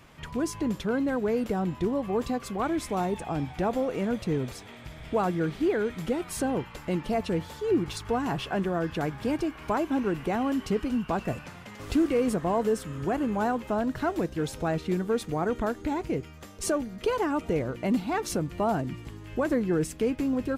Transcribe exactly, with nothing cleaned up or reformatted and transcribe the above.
twist and turn their way down dual vortex water slides on double inner tubes. While you're here, get soaked and catch a huge splash under our gigantic five hundred gallon tipping bucket. Two days of all this wet and wild fun come with your Splash Universe Water Park package. So get out there and have some fun. Whether you're escaping with your